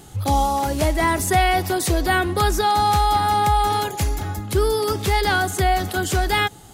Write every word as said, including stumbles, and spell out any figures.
پای درس تو شدم بزرگ، تو کلاس تو شدم